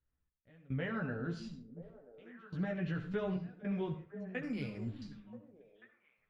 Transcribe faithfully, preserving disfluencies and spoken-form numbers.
And the Mariners, Angels manager Phil Nevin will get ten games.